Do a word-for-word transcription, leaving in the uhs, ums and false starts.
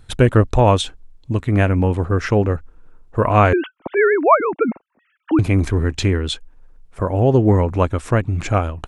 Speaker paused, looking at him over her shoulder, her eyes very wide open, blinking through her tears, for all the world like a frightened child.